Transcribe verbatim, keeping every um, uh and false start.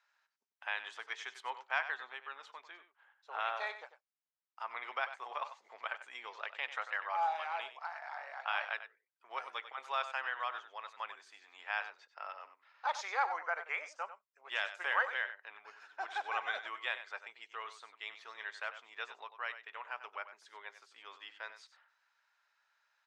And just like they should smoke the Packers on paper in this one, too. So what uh, are you taking? I'm going to go back to the well. I'm going back to the Eagles. I can't trust Aaron Rodgers with my money. I, I, I, I, I, what, like, when's the last time Aaron Rodgers won us money this season? He hasn't. Um, Actually, yeah, well, we bet against him. Which yeah, fair, great. fair. And which, which is what I'm going to do again, because I think he throws some game-stealing interception. He doesn't look right. They don't have the weapons to go against this Eagles defense.